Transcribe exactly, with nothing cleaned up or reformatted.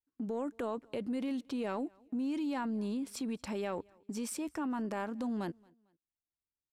Board of एडमिरल्टियाव मिर यामनि सिबिथायाव जिसे कामान्डार दंमोन।